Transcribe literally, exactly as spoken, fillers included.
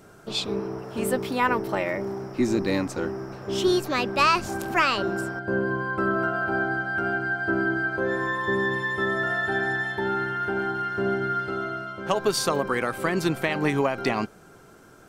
He's a piano player. He's a dancer. She's my best friend. Help us celebrate our friends and family who have Down.